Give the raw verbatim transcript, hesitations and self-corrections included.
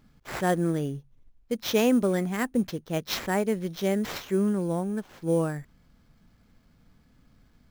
Suddenly, the Chamberlain happened to catch sight of the gems strewn along the floor.